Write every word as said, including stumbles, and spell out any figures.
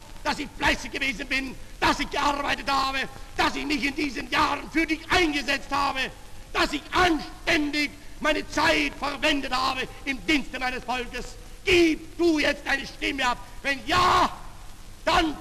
dass ich fleißig gewesen bin, dass ich gearbeitet habe, dass ich mich in diesen Jahren für dich eingesetzt habe, dass ich anständig meine Zeit verwendet habe im Dienste meines Volkes. Gib du jetzt deine Stimme ab. Wenn ja, dann